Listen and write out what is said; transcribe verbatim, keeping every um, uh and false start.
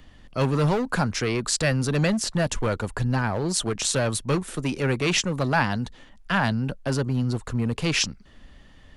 Over the whole country extends an immense network of canals which serves both for the irrigation of the land and as a means of communication.